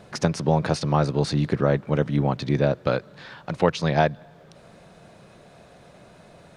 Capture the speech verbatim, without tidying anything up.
extensible and customizable, so you could write whatever you want to do that. But unfortunately, I'd